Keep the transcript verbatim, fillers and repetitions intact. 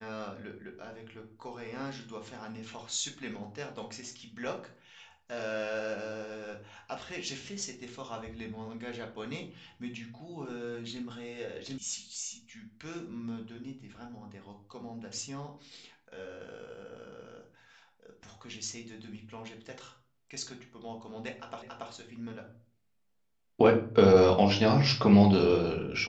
euh, le- le- avec le coréen, je dois faire un effort supplémentaire, donc c'est ce qui bloque. Euh, Après, j'ai fait cet effort avec les mangas japonais, mais du coup, euh, j'aimerais, j'aime- si, si tu peux me donner des, vraiment des recommandations euh, pour que j'essaye de, de m'y plonger peut-être. Qu'est-ce que tu peux me recommander à part, à part ce film-là? Ouais, euh, en général, je commande, euh, je